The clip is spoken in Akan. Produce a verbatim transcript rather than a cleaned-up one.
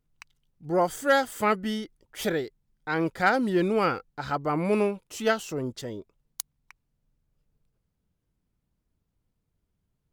Brɔfrɛ fa bi twere ankaa mmienu a ahabammono tua so nkyɛn.